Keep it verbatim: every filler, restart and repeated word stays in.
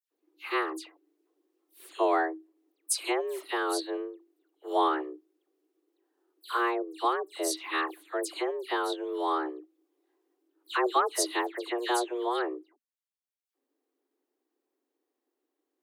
hat for ten thousand won. I bought this hat for ten thousand won. I bought this hat for ten thousand won.